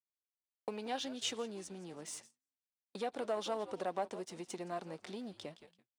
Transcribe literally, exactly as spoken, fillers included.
У меня же ничего не изменилось. Я продолжала подрабатывать в ветеринарной клинике,